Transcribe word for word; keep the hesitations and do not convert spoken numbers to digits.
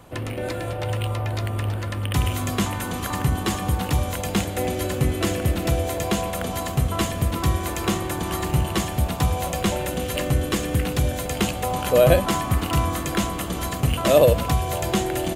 What? Oh.